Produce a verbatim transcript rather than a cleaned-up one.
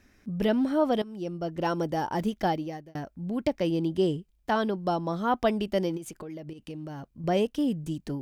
ಬ್ರಹ್ಮಾವರಂ ಎಂಬ ಗ್ರಾಮದ ಅಧಿಕಾರಿಯಾದ ಬೂಟಕಯ್ಯನಿಗೆ ತಾನೊಬ್ಬ ಮಹಾಪಂಡಿತನೆನಿಸಿಕೊಳ್ಳಬೇಕೆಂಬ ಬಯಕೆ ಇದ್ದೀತು.